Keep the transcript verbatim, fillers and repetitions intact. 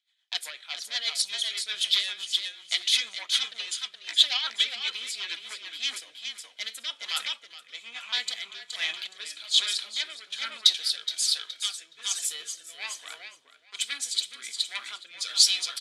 That's like cosmetics, newspapers, gyms, and two more companies actually are making it easier to quit and cancel. And it's about the money, making it hard to end your plan can risk customers never returning to the service, causing businesses in the long run. Which brings us to three. More companies are seeing